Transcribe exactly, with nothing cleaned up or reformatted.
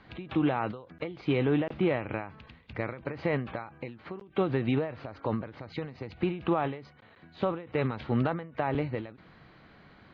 titulado El cielo y la tierra, que representa el fruto de diversas conversaciones espirituales sobre temas fundamentales de la vida.